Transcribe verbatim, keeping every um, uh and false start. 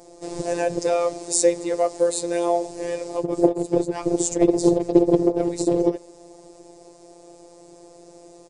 and that uh, the safety of our personnel and of our customers out in the streets that we support.